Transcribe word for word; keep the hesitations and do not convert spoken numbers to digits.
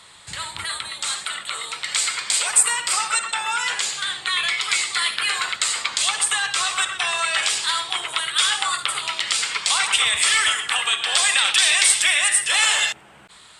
Can't hear you, puppet boy. Now dance, dance, dance.